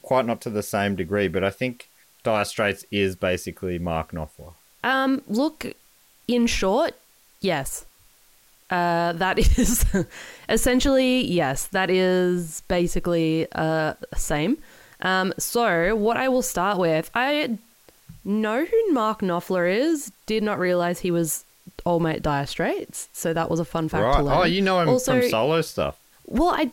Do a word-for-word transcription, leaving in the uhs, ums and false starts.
quite not to the same degree, but I think Dire Straits is basically Mark Knopfler. Um, look, in short, yes. Uh, that is essentially, yes, that is basically uh same. Um, so what I will start with, I know who Mark Knopfler is. Did not realize he was old mate Dire Straits, so that was a fun fact right. to learn. Oh, you know him also, from solo stuff. Well, I